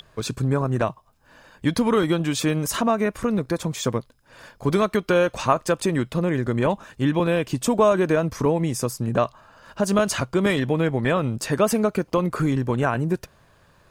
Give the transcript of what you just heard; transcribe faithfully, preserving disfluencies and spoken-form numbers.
것이 분명합니다. 유튜브로 의견 주신 사막의 푸른 늑대 청취자분. 고등학교 때 과학 잡지 뉴턴을 읽으며 일본의 기초과학에 대한 부러움이 있었습니다. 하지만 작금의 일본을 보면 제가 생각했던 그 일본이 아닌 듯